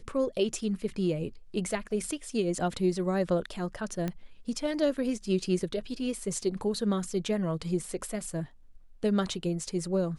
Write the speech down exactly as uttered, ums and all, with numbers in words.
April eighteen fifty-eight, exactly six years after his arrival at Calcutta, he turned over his duties of Deputy Assistant Quartermaster General to his successor, though much against his will.